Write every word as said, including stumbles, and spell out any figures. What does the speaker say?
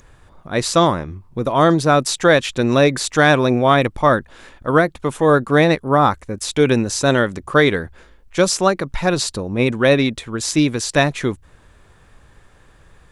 I saw him, with arms outstretched and legs straddling wide apart, erect before a granite rock that stood in the center of the crater, just like a pedestal made ready to receive a statue of